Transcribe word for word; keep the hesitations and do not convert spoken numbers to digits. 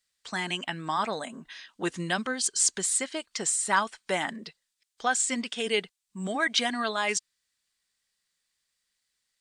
planning, and modeling with numbers specific to South Bend, plus syndicated more generalized